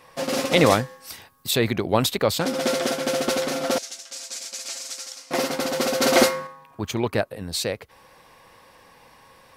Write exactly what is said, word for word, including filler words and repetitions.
Anyway, so you could do it one staccato, which we'll look at in a sec.